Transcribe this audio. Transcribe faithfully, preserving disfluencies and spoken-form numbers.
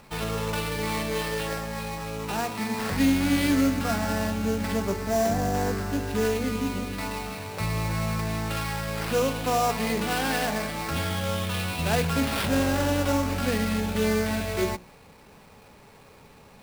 I can see reminders of a past decay, so far behind, like the shadows linger at the